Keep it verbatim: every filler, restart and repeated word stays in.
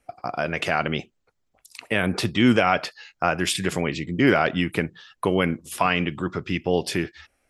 an academy. And to do that, uh, there's two different ways you can do that. You can go and find a group of people to